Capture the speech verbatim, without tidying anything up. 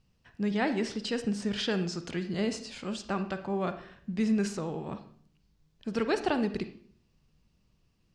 Но я, если честно, совершенно затрудняюсь, что же там такого бизнесового. С другой стороны, при...